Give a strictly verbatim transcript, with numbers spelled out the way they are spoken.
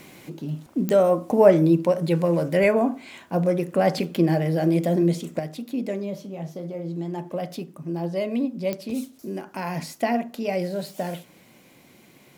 Do kôľní, kde bolo drevo a boli klačiky narezané. Tam sme si klačiky doniesli a sedeli sme na klačíku na zemi, deti. No a starky aj zo starky.